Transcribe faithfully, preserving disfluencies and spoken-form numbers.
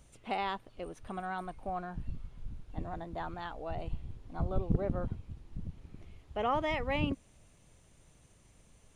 path. It was coming around the corner and running down that way in a little river. But all that rain